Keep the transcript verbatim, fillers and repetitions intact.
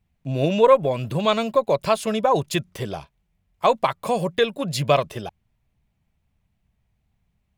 ମୁଁ ମୋର ବନ୍ଧୁମାନଙ୍କ କଥା ଶୁଣିବା ଉଚିତ ଥିଲା, ଆଉ ପାଖ ହୋଟେଲକୁ ଯିବାର ଥିଲା।